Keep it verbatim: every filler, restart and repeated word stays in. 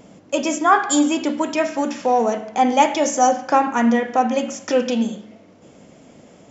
It is not easy to put your foot forward and let yourself come under public scrutiny.